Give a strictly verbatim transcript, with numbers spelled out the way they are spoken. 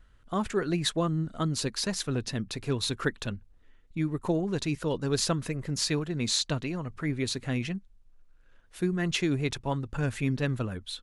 After at least one unsuccessful attempt to kill Sir Crichton, you recall that he thought there was something concealed in his study on a previous occasion? Fu Manchu hit upon the perfumed envelopes.